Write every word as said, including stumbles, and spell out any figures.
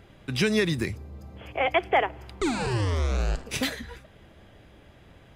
Johnny Hallyday. Euh, Estelle.